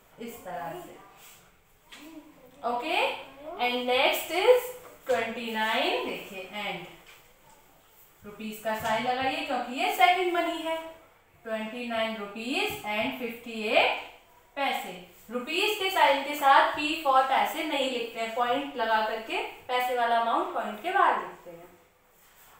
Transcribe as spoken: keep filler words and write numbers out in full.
इस तरह से. Okay, and next is twenty nine. देखिए एंड रुपीज का साइन लगाइए क्योंकि ये सेकंड मनी है. Twenty nine rupees and fifty eight पैसे. रुपीज के साइन के साथ पी फॉर पैसे नहीं लिखते हैं, पॉइंट लगा करके पैसे वाला अमाउंट पॉइंट के बाहर लिखते हैं.